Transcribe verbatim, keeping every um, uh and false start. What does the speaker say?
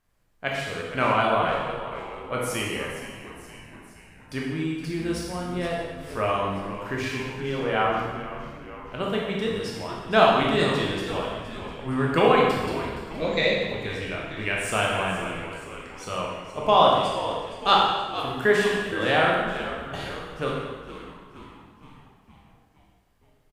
Actually, no, I lied. Let's see here. Did we do this one yet? From Christian Healy out? I don't think we did this one. No, we didn't do this one. We were going to do it. Okay. Because, you know, we got sidelined. So, apologies. Ah, from Christian Healy out.